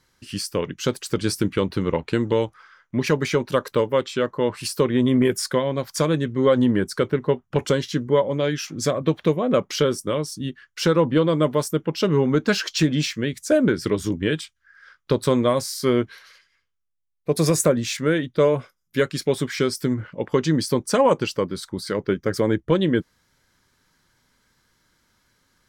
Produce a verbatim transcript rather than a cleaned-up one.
historii, przed czterdziestym piątym rokiem, bo musiałby się traktować jako historię niemiecką. Ona wcale nie była niemiecka, tylko po części była ona już zaadoptowana przez nas i przerobiona na własne potrzeby, bo my też chcieliśmy i chcemy zrozumieć to, co nas, to, co zastaliśmy i to, w jaki sposób się z tym obchodzimy. Stąd cała też ta dyskusja o tej tak zwanej poniemieckiej